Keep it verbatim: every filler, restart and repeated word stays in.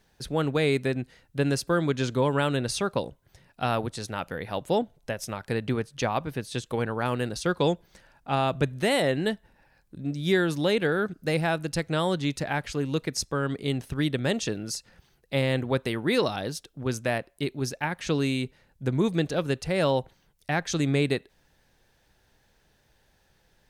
this one way, then then the sperm would just go around in a circle, uh, which is not very helpful. That's not going to do its job if it's just going around in a circle. Uh, but then years later, they have the technology to actually look at sperm in three dimensions. And what they realized was that it was actually the movement of the tail actually made it